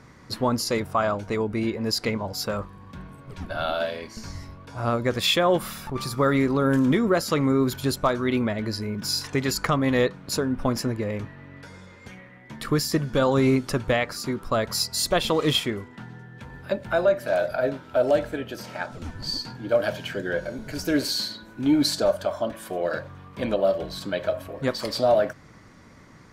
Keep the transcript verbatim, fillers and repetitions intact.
one save file. They will be in this game also. Nice. Uh, we got the shelf, which is where you learn new wrestling moves just by reading magazines. They just come in at certain points in the game. Twisted belly to back suplex, special issue. I, I like that. I, I like that it just happens. You don't have to trigger it. Because I mean, there's new stuff to hunt for in the levels to make up for it. Yep. So it's not like